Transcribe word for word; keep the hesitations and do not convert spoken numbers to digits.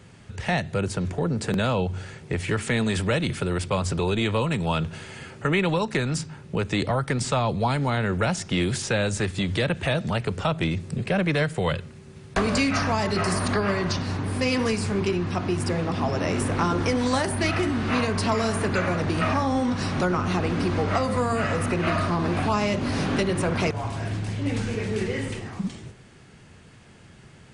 pet, but it's important to know if your family's ready for the responsibility of owning one. Hermina Wilkins with the Arkansas Weimaraner Rescue says if you get a pet like a puppy, you've got to be there for it. We do try to discourage families from getting puppies during the holidays, um, unless they can, you know, tell us that they're going to be home, they're not having people over, it's going to be calm and quiet, then it's okay.